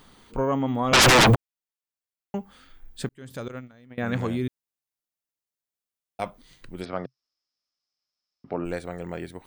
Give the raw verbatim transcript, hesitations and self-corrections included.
πρόγραμμα μου άλλο σε ποιο εστιατόριο να είμαι για να έχω γύρει. Πολλές επαγγελματίες που